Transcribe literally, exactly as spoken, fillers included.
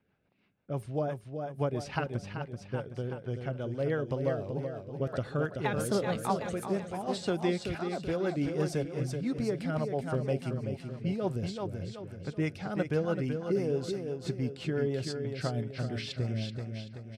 of what of what what is happening, the, the, the kind of layer below, below what the hurt is. Absolutely. But then also the accountability isn't is you be accountable for making me feel this way, but the accountability is to be curious and try and understand